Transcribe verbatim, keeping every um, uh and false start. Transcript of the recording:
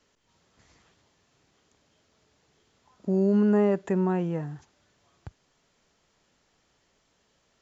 умная ты моя